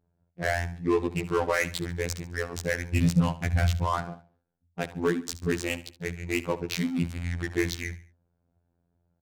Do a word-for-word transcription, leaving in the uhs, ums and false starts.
and you're looking for a way to invest in real estate and it is not a cash buyer, like REITs present a unique opportunity for you because you